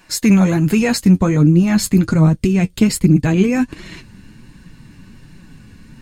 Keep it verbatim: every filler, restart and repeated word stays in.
στην Ολλανδία, στην Πολωνία, στην Κροατία και στην Ιταλία